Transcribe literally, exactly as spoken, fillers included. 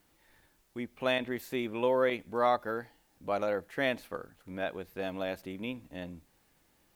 We plan to receive Lori Brocker by letter of transfer. We met with them last evening, and